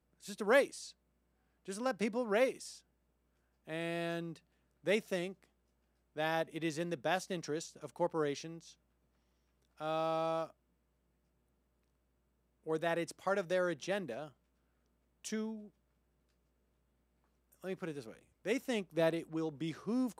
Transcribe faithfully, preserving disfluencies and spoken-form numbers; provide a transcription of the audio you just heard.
It's just a race. Just let people race. And they think that it is in the best interest of corporations uh, or that it's part of their agenda to, let me put it this way. They think that it will behoove